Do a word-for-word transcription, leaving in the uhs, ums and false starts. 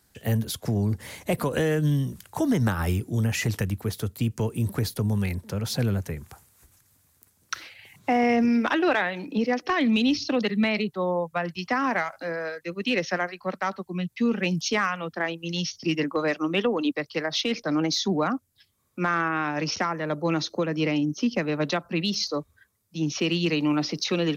and School. Ecco, ehm, come mai una scelta di questo tipo in questo momento? Rossella La Tempa. Ehm, allora, in realtà il ministro del merito Valditara, eh, devo dire, sarà ricordato come il più renziano tra i ministri del governo Meloni, perché la scelta non è sua, ma risale alla buona scuola di Renzi, che aveva già previsto di inserire in una sezione del